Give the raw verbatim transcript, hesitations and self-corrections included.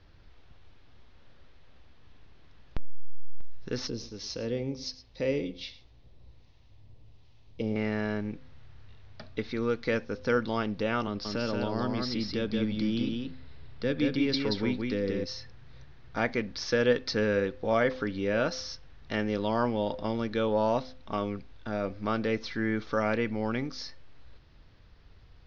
This is the settings page, and if you look at the third line down on, on set, set alarm, alarm, you see W D. W D is for weekdays. weekdays. I could set it to Y for yes, and the alarm will only go off on uh, Monday through Friday mornings.